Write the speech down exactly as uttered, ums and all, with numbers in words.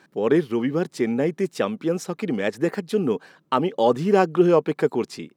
পরের রবিবার চেন্নাইতে চ্যাম্পিয়নস হকির ম্যাচ দেখার জন্য আমি অধীর আগ্রহে অপেক্ষা করছি।